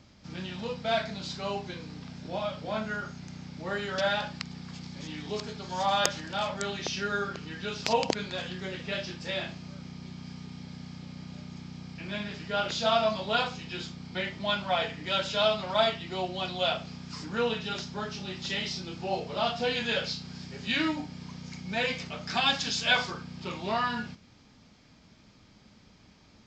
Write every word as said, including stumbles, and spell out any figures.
And then you look back in the scope and wonder where you're at, and you look at the mirage, you're not really sure, you're just hoping that you're going to catch a ten. And then if you got a shot on the left, you just make one right. If you got a shot on the right, you go one left. You're really just virtually chasing the bull. But I'll tell you this, if you make a conscious effort to learn